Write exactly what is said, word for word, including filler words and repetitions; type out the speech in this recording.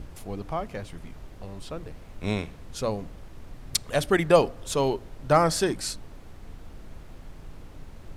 for the podcast review on Sunday. Mm. So that's pretty dope. So Don Six,